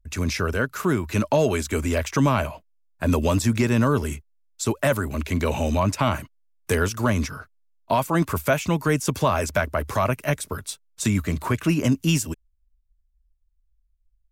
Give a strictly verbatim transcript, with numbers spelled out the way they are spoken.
to ensure their crew can always go the extra mile, and the ones who get in early so everyone can go home on time. There's Grainger, offering professional-grade supplies backed by product experts so you can quickly and easily